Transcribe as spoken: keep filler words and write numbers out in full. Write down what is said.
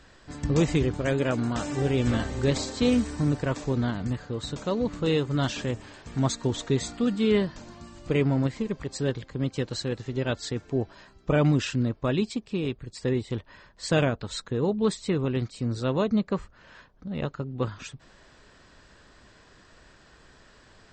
В эфире программа «Время гостей». У микрофона Михаил Соколов. И в нашей московской студии в прямом эфире председатель Комитета Совета Федерации по промышленной политике и представитель Саратовской области Валентин Завадников. Ну, я как бы...